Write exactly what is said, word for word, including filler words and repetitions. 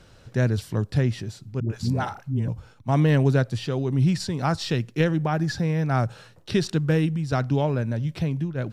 that is flirtatious, but it's not. You know, my man was at the show with me. He seen I shake everybody's hand. I kiss the babies. I do all that. Now you can't do that